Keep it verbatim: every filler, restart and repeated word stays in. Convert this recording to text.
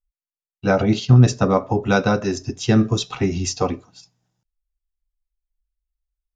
La región estaba poblada desde tiempos prehistóricos.